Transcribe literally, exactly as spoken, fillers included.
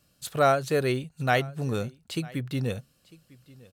फ्रा जेरै नाइट बुङो थिक बिब्दिनो